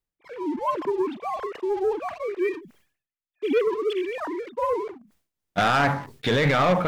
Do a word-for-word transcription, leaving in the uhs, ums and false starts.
Ah, que legal,